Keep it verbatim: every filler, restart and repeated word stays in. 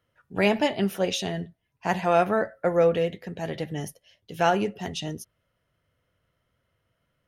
Rampant inflation had however eroded competitiveness, devalued pensions,